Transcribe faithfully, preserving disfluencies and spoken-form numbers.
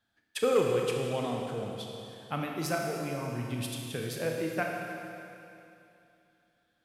two of which were one-armed corners. I mean, is that what we are reduced to? Is, uh, is that